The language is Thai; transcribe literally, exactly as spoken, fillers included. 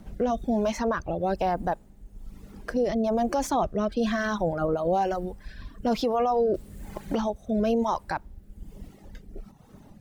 เราคงไม่สมัครแล้วว่าแกแบบคืออันนี้มันก็สอบรอบที่ห้าของเราแล้วว่าเราเราคิดว่าเราเราคงไม่เหมาะกับ